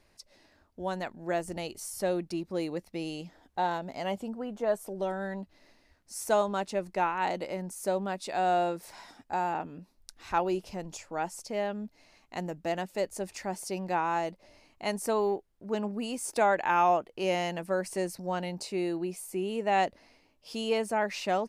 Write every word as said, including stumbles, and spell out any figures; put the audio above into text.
one that resonates so deeply with me. Um, and I think we just learn so much of God and so much of um, how we can trust him and the benefits of trusting God. And so when we start out in verses one and two, we see that he is our shelter.